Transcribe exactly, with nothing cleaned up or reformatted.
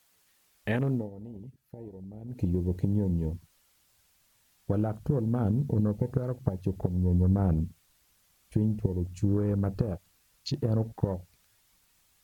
En ononi Fayi Roman kiyubo ki nyonyo. Walak twol man onope twero paco kom nyonyo man. Cwiny twol ochwe matek ci en okok.